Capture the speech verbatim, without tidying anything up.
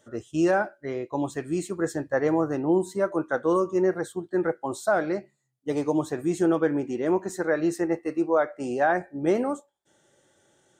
Protegida, eh, como servicio presentaremos denuncia contra todos quienes resulten responsables, ya que como servicio no permitiremos que se realicen este tipo de actividades, menos